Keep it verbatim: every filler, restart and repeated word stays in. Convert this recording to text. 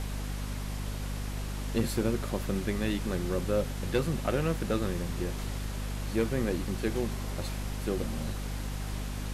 Yeah, so that coffin thing there, you can like rub that. It doesn't, I don't know if it does anything here. The other thing that you can tickle, I still don't know.